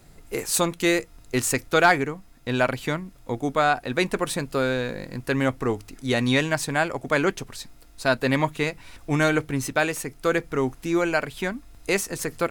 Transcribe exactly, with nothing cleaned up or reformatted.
eh, son que el sector agro en la región ocupa el veinte por ciento de, en términos productivos, y a nivel nacional ocupa el ocho por ciento. O sea, tenemos que uno de los principales sectores productivos en la región es el sector